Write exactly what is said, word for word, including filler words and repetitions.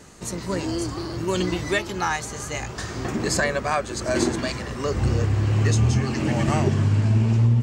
It's important. Mm-hmm. You want to be recognized as that. This ain't about just us just making it look good. This was really going on.